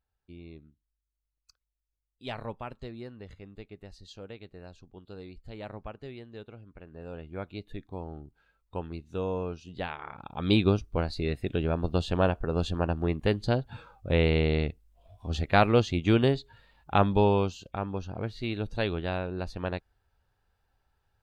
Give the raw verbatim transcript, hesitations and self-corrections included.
y, y arroparte bien de gente que te asesore, que te da su punto de vista, y arroparte bien de otros emprendedores. Yo aquí estoy con, con mis dos ya amigos, por así decirlo. Llevamos dos semanas, pero dos semanas muy intensas. Eh, José Carlos y Yunes, ambos, ambos, a ver si los traigo ya la semana que